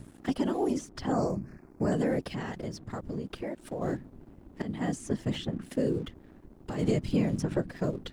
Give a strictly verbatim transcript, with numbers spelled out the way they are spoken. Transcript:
I can always tell whether a cat is properly cared for and has sufficient food by the appearance of her coat.